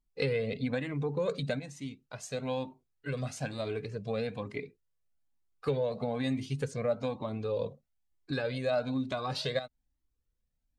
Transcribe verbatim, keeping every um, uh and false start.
eh, y variar un poco y también sí, hacerlo lo más saludable que se puede porque como, como bien dijiste hace un rato, cuando la vida adulta va llegando,